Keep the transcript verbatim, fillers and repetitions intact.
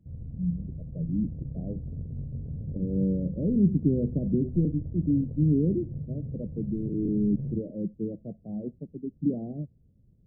capitalista e tal. É, é isso, que eu acabei que a gente pediu dinheiro, né, para poder criar, ter essa paz, para poder criar